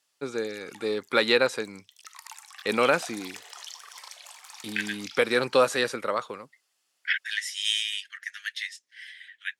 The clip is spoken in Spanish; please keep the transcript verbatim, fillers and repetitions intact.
De, de playeras en, en horas y, y perdieron todas ellas el trabajo, ¿no? Ándale, sí, porque no manches. Re-